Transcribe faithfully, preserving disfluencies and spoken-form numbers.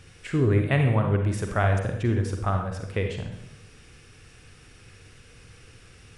Truly, anyone would be surprised at Judas upon this occasion.